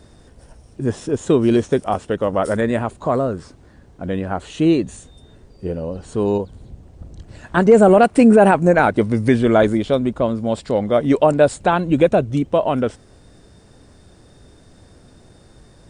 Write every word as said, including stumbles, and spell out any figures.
This is surrealistic aspect of art. And then you have colors, and then you have shades, you know. So, and there's a lot of things that happen in art. Your visualization becomes more stronger. You understand, you get a deeper understanding